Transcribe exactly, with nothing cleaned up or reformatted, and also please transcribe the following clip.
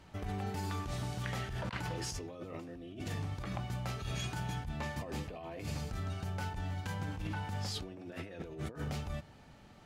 Place the leather underneath. Hard die. Swing the head over.